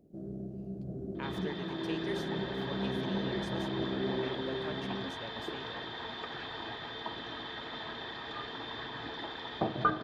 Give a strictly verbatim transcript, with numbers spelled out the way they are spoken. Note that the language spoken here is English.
After the dictator's rule for forty-three years was over, the country was devastated.